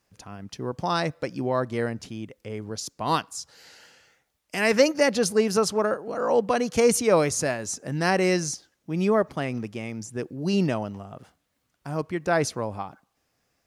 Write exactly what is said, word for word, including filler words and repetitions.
time to reply, but you are guaranteed a response. And I think that just leaves us what our, what our old buddy Casey always says, and that is, when you are playing the games that we know and love, I hope your dice roll hot.